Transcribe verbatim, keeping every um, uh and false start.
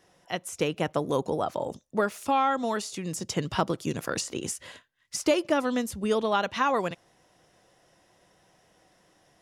at stake at the local level, where far more students attend public universities. State governments wield a lot of power when it